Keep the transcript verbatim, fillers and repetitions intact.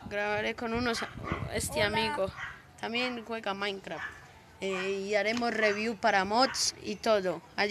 Grabaré con unos este Hola. amigo, también juega Minecraft, eh, y haremos review para mods y todo.